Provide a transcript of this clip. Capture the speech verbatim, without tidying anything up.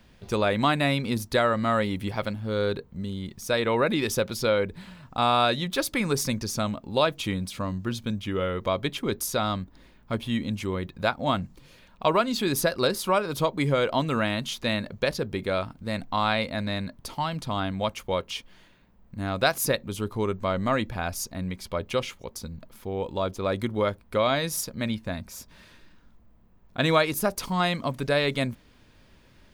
delay. My name is Darragh Murray, if you haven't heard me say it already this episode. Uh, you've just been listening to some live tunes from Brisbane duo Barbiturates. Um, hope you enjoyed that one. I'll run you through the set list. Right at the top we heard On the Ranch, then Better Bigger, then I, and then Time Time Watch Watch. Now that set was recorded by Murray Pass and mixed by Josh Watson for Live Delay. Good work, guys. Many thanks. Anyway, it's that time of the day again.